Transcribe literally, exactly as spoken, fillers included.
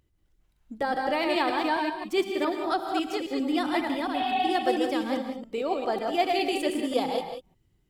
डाक्टरै ने आखेआ जे त्र'ऊं हफ्तें च उं'दियां हड्डियां परतियै बधी जाङन ते ओह् परतियै खेढी सकदी ऐ।